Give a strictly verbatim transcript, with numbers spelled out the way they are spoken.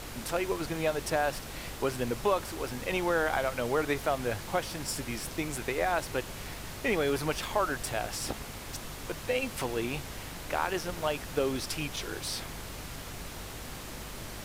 and tell you what was going to be on the test. It wasn't in the books. It wasn't anywhere. I don't know where they found the questions to these things that they asked, but anyway, it was a much harder test. But thankfully, God isn't like those teachers.